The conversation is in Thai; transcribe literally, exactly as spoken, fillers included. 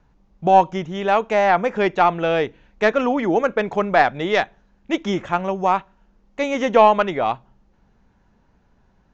บอกกี่ทีแล้วแกไม่เคยจำเลยแกก็รู้อยู่ว่ามันเป็นคนแบบนี้อ่ะนี่กี่ครั้งแล้ววะแกยังจะยอมมันอีกเหรอ